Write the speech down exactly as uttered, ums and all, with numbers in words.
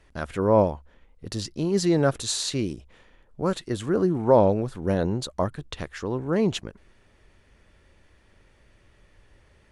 After all, it is easy enough to see what is really wrong with Wren's architectural arrangement.